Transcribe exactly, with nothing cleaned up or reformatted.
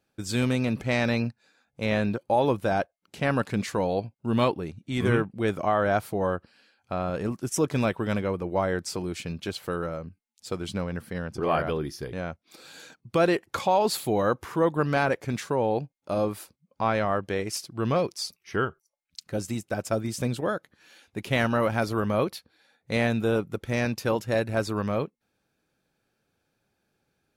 the zooming and panning and all of that camera control remotely, either mm-hmm. with R F or uh, it, it's looking like we're going to go with a wired solution just for um, so there's no interference. Reliability's sake. Yeah. But it calls for programmatic control of I R-based remotes. Sure. Because these that's how these things work. The camera has a remote, and the, the pan tilt head has a remote.